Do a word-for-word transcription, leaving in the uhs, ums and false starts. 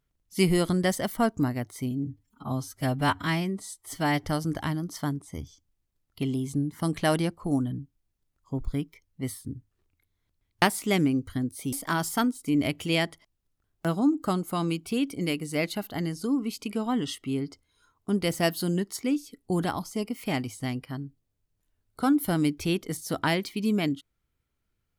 Sie hören das Erfolg-Magazin, Ausgabe eins zweitausendeinundzwanzig, gelesen von Claudia Kohnen, Rubrik Wissen. Das Lemming-Prinzip. R. Sunstein erklärt, warum Konformität in der Gesellschaft eine so wichtige Rolle spielt und deshalb so nützlich oder auch sehr gefährlich sein kann. Konformität ist so alt wie die Menschen.